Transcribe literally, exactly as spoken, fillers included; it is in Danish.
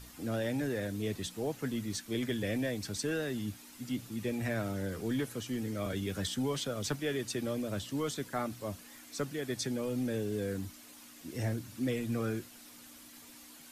Noget andet er mere det store politisk, hvilke lande er interesseret i, i, de, i den her øh, olieforsyning og i ressourcer, og så bliver det til noget med ressourcekamp, og så bliver det til noget med, øh, ja, med noget